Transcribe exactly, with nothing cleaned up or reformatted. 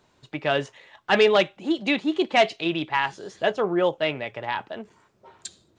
because, I mean, like, he, dude, he could catch eighty passes. That's a real thing that could happen.